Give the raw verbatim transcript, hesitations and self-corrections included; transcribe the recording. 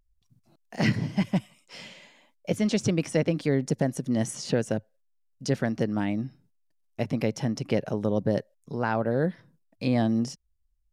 It's interesting because I think your defensiveness shows up different than mine. I think I tend to get a little bit louder and